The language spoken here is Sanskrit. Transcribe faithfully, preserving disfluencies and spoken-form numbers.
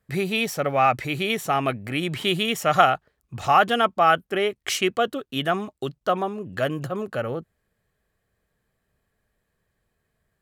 भिः सर्वाभिः सामग्रीभिः सह भाजनपात्रे क्षिपतु इदम् उत्तमं गन्धं करोति।